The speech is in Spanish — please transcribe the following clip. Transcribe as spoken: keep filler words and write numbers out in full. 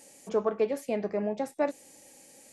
Porque yo siento que muchas personas